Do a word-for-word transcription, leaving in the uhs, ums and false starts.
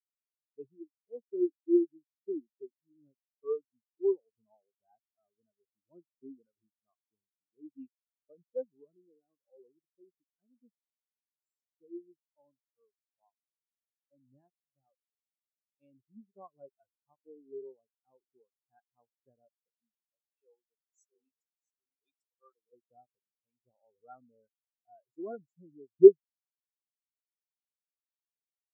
But he was also ordered too, so eating like birds and squirrels and all of that, uh, whenever he wants to, whenever he's not feeling too lazy. But instead of running around all over the place, he kind of just stays on her property. And that's about it. And he's got like a couple little like outdoor cat house setups that he like chills and sleeps and waits for her to wake up and hangs out all around there. Uh, so what I'm saying is his